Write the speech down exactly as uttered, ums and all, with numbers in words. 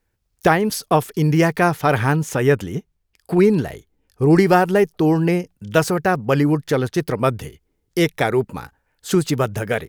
Times of इन्डियाका Farhan सैयदले क्विनलाई रूढिवादलाई तोड्ने दसवटा Bollywood चलचित्रमध्ये एकका रूपमा सूचीबद्ध गरे।